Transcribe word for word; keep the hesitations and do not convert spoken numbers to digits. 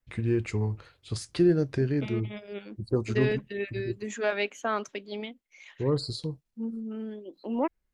particulier, tu vois. Genre, quel est l'intérêt de, hum, de faire du de, lobbying? de, de jouer avec ça, entre guillemets. Ouais, c'est ça. Hum, moi,